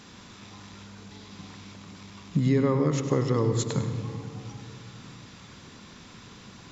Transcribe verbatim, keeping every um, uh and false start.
ералаш пожалуйста